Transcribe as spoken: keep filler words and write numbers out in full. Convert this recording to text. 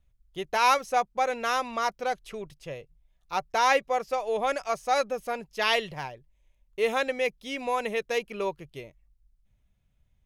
किताब सब पर नाममात्रक छूट छै आ ताहि पर सँ ओहन असर्ध सन चालि ढालि, एहनमे की मोन हेतैक लोककेँ।